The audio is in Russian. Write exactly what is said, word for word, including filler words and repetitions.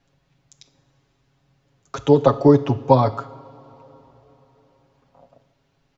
Кто такой Тупак?